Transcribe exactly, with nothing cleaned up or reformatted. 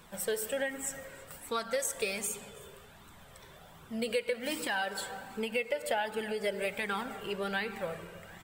So students, for this case, negatively charged, negative charge will be generated on ebonite rod.